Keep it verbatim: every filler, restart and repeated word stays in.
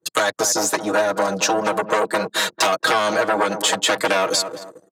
practices that you have on jewel never broken dot com. Everyone should check it out.